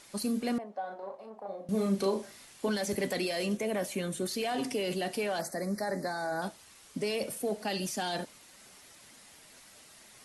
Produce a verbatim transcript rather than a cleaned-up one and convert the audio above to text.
implementando en conjunto con la Secretaría de Integración Social, que es la que va a estar encargada de focalizar